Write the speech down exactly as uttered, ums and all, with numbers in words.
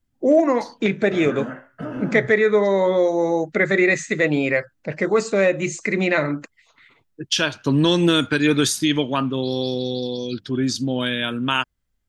Uno, il periodo. In che periodo preferiresti venire? Perché questo è discriminante. Certo, non periodo estivo quando il turismo è al massimo.